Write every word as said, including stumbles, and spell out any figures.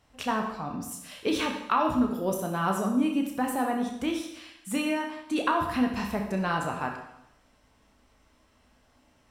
klarkommst. Ich habe auch eine große Nase und mir geht es besser, wenn ich dich sehe, die auch keine perfekte Nase hat.